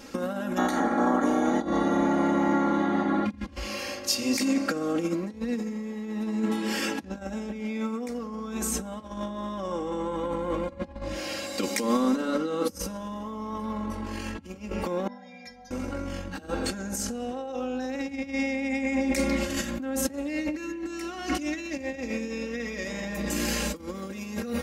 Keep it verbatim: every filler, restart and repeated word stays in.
지직거리는 라디오에서 또 뻔한 럽송 잊고 있던 아픈 설레임 널 생각나게